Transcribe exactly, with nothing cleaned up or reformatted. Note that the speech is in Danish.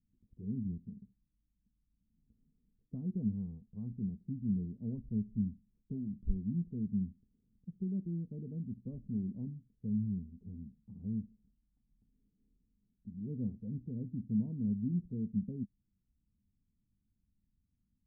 skadevirkninger. Steigan har bragt en artikel med overskriften "Stol på videnskaben", der stiller det relevante spørgsmål, om sandheden kan ejes. Det virker ganske rigtigt som om, at videnskaben bag